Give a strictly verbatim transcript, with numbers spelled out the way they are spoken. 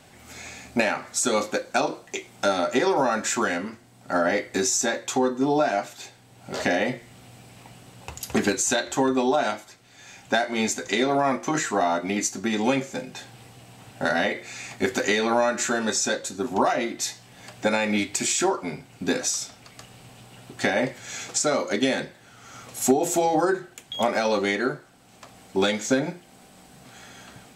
Now, so if the uh, aileron trim, all right, is set toward the left, okay, if it's set toward the left, that means the aileron push rod needs to be lengthened. All right. If the aileron trim is set to the right, then I need to shorten this. Okay. So again, full forward on elevator, lengthen,